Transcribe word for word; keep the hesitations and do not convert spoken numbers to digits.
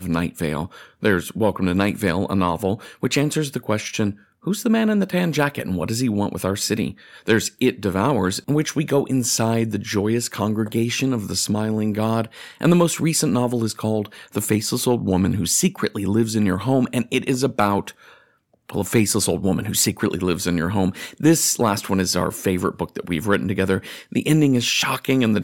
Night Vale. There's Welcome to Night Vale, a novel, which answers the question, who's the man in the tan jacket and what does he want with our city? There's It Devours, in which we go inside the joyous congregation of the Smiling God, and the most recent novel is called The Faceless Old Woman Who Secretly Lives in Your Home, and it is about, well, a faceless old woman who secretly lives in your home. This last one is our favorite book that we've written together. The ending is shocking and the